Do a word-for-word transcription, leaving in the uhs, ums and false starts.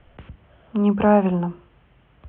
неправильно